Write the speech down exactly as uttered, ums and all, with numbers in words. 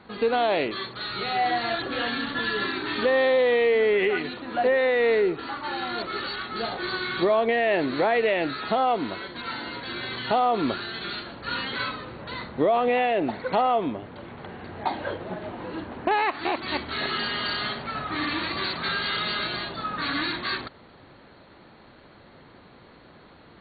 Tonight. Yeah. Yay. Hey. Wrong end. Right end. Hum. Hum. Wrong end. Hum.